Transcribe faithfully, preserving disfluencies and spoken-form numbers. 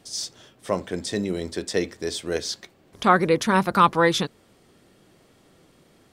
from continuing to take this risk. Targeted traffic operation.